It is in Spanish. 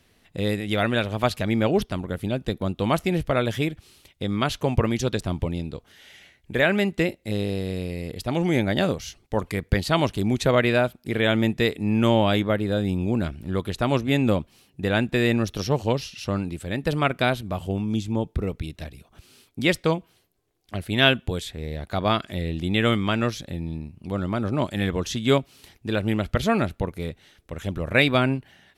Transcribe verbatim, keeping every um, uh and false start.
eh, llevarme las gafas que a mí me gustan, porque al final te, cuanto más tienes para elegir, eh, más compromiso te están poniendo. Realmente eh, estamos muy engañados porque pensamos que hay mucha variedad y realmente no hay variedad ninguna. Lo que estamos viendo delante de nuestros ojos son diferentes marcas bajo un mismo propietario. Y esto, al final, pues eh, acaba el dinero en manos, en, bueno, en manos no, en el bolsillo de las mismas personas. Porque, por ejemplo, Ray-Ban,